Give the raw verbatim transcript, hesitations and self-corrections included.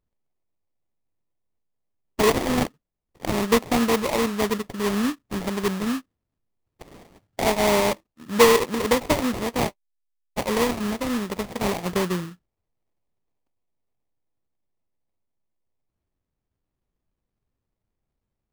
انا بيك فان برضه قوي لماجد الكدواني، بحبه جدا. آه ب- بالاضافه ان الحاجات العائليه عامه بتاثر على اعدادي يعني.